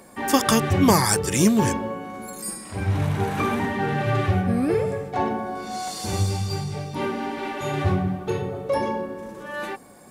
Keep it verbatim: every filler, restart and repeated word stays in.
فقط مع دريم ويب.